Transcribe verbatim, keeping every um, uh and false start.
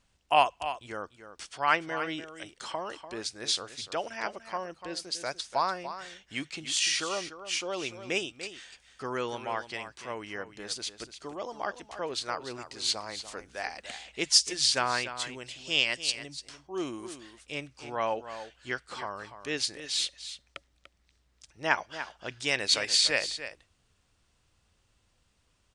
up your primary current business, or if you don't have a current business, that's fine. You can sure, surely make Guerrilla Marketing Pro your business, but Guerrilla Marketing Pro is not really designed for that. It's designed to enhance and improve and grow your current business. Now, again, as I said,